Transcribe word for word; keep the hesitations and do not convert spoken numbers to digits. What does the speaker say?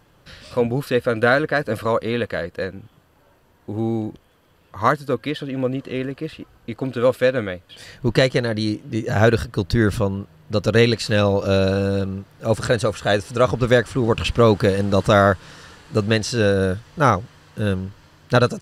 gewoon behoefte heeft aan duidelijkheid en vooral eerlijkheid. En hoe hard het ook is als iemand niet eerlijk is, je, je komt er wel verder mee. Hoe kijk jij naar die, die huidige cultuur van dat er redelijk snel uh, over grensoverschrijdend verdrag op de werkvloer wordt gesproken en dat daar dat mensen, uh, nou, um, nou dat het